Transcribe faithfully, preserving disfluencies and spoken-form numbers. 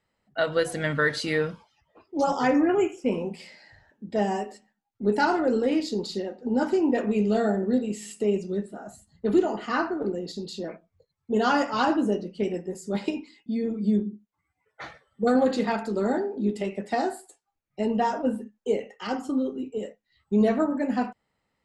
of wisdom and virtue? Well, I really think that without a relationship, nothing that we learn really stays with us. If we don't have a relationship, I mean, I, I was educated this way. You, you learn what you have to learn, you take a test, and that was it, absolutely it. You never were going to have